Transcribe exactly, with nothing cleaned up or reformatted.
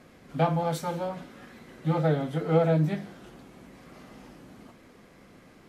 Ben bu hastalığı yolda öğrendim.